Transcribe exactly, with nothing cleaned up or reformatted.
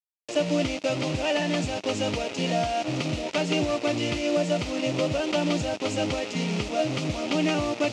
Sapulika kungala na zako za kwatila Mukazi wakwatili wa sapuli Kubanga muza kusa kwatili Mwamuna wakwatili